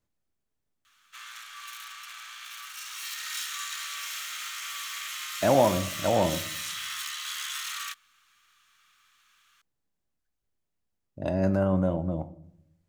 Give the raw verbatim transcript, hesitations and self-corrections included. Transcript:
É um homem, é um homem. É, não, não, não.